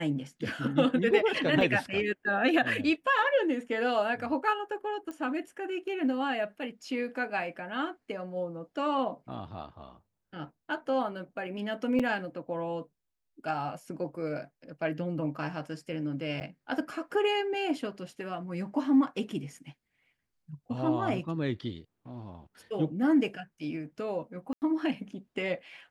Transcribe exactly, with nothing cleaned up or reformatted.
いんですけど。でね、なんでかっていうと、いや、いっぱいあるんですけど、なんか他のところと差別化できるのは、やっぱり中華街かなって思うのと、はあはあ、あと、あのやっぱりみなとみらいのところがすごくやっぱりどんどん開発してるので、あと隠れ名所としてはもう横浜駅ですね。横浜駅。横浜駅。ああ、そう、なんでかっていうと、横浜駅って